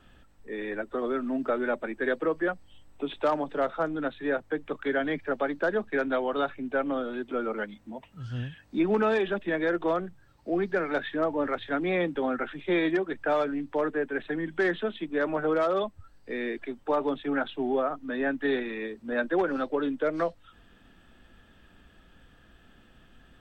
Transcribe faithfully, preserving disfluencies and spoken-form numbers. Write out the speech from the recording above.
eh, el actual gobierno nunca vio la paritaria propia, entonces estábamos trabajando una serie de aspectos que eran extra paritarios, que eran de abordaje interno dentro del organismo. Uh-huh. Y uno de ellos tiene que ver con un ítem relacionado con el racionamiento, con el refrigerio, que estaba en un importe de trece mil pesos y que hemos logrado eh, que pueda conseguir una suba mediante, mediante bueno, un acuerdo interno